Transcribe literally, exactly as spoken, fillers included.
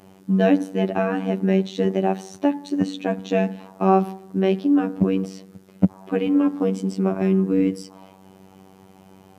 Note that I have made sure that I've stuck to the structure of making my points, putting my points into my own words,